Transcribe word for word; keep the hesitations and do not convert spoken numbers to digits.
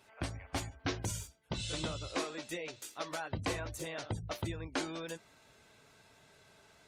Another early day, I'm riding downtown, I'm feeling good and